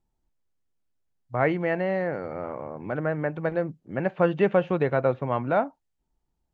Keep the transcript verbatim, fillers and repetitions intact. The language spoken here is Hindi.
भाई मैंने अ, मैंने मैं, मैं तो मैंने मैंने फर्स्ट डे फर्स्ट शो देखा था उसका मामला।